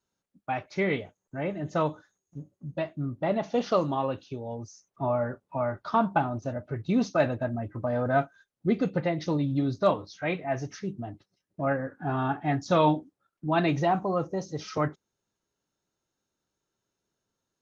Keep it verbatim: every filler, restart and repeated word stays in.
bacteria, right? And so be beneficial molecules or, or compounds that are produced by the gut microbiota, we could potentially use those, right, as a treatment. Or uh, and so one example of this is short